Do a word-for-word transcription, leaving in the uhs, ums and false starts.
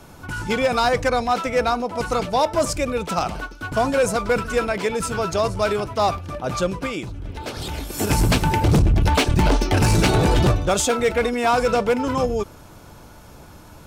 ಹಿರಿಯ ನಾಯಕರ ಮಾತಿಗೆ ನಾಮಪತ್ರ ವಾಪಸ್ಗೆ ನಿರ್ಧಾರ. ಕಾಂಗ್ರೆಸ್ ಅಭ್ಯರ್ಥಿಯನ್ನ ಗೆಲ್ಲಿಸುವ ಜವಾಬ್ದಾರಿ ಹೊತ್ತ ಜಂಪೀರ್. ದರ್ಶನ್ಗೆ ಕಡಿಮೆಯಾಗದ ಬೆನ್ನು ನೋವು.